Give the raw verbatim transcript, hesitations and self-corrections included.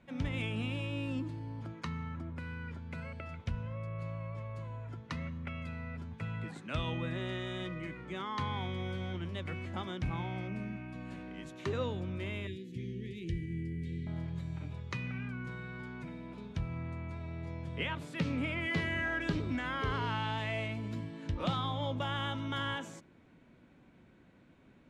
Me. It's knowing you're gone and never coming home. It's pure misery. Yeah, I'm sitting here tonight all by myself.